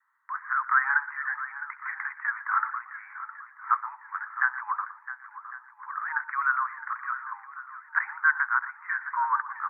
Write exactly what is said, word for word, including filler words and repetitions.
బస్సులో ప్రయాణం చేయడానికి టికెట్లు ఇచ్చే విధానం గురించి నాకు మనశ్శాంతి ఉండదు. పొడవైన క్యూలలో ఎదురు చూస్తూ టైం దండగా చేసుకోమనుకున్నాం.